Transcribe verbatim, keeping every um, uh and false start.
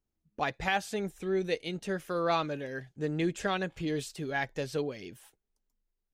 By passing through the interferometer, the neutron appears to act as a wave.